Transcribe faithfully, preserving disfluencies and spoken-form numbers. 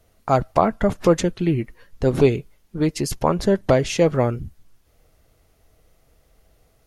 are part of Project Lead the Way, which is sponsored by Chevron.